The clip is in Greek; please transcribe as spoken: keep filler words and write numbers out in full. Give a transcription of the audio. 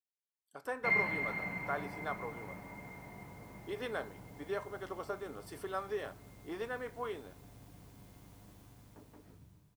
Αυτά είναι τα προβλήματα, τα αληθινά προβλήματα. Η δύναμη, επειδή έχουμε και τον Κωνσταντίνο, στη Φιλανδία, η δύναμη πού είναι?